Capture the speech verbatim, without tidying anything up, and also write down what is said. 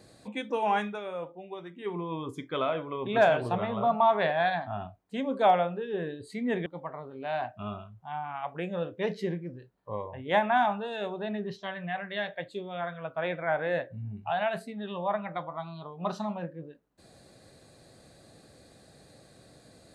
முக்கியத்துவம் வாய்ந்த பூங்கோதைக்கு இவ்வளவு சிக்கலா இவ்வளவு இல்ல சமீபமாவே திமுகவில் வந்து சீனியர் கேட்கப்படுறது இல்லை அப்படிங்கிற ஒரு பேச்சு இருக்குது. ஏன்னா வந்து உதயநிதி ஸ்டாலின் நேரடியா கட்சி விவகாரங்களை தலையிடுறாரு, அதனால சீனியர்கள் ஓரம் கட்டப்படுறாங்கிற விமர்சனம் இருக்குது.